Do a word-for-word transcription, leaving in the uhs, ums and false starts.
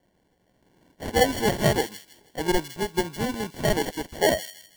And then to heaven, and would have been brutally punished with death